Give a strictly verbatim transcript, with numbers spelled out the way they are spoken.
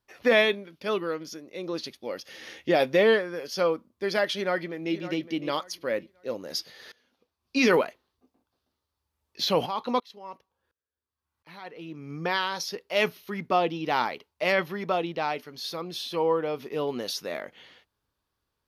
than pilgrims and English explorers. Yeah, there. So there's actually an argument maybe they did not spread illness. Either way. So Hockomock Swamp had a mass, everybody died. Everybody died from some sort of illness there.